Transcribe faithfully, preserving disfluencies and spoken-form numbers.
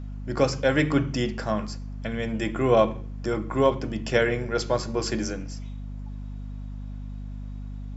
Because every good deed counts, and when they grow up, they'll grow up to be caring, responsible citizens.